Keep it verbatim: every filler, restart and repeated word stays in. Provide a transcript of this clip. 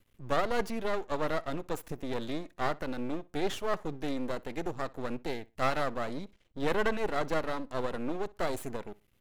ಬಾಲಾಜಿರಾವ್ ಅವರ ಅನುಪಸ್ಥಿತಿಯಲ್ಲಿ ಆತನನ್ನು ಪೇಶ್ವಾ ಹುದ್ದೆಯಿಂದ ತೆಗೆದುಹಾಕುವಂತೆ ತಾರಾಬಾಯಿ ಎರಡನೇ ರಾಜಾರಾಮ್ ಅವರನ್ನು ಒತ್ತಾಯಿಸಿದರು.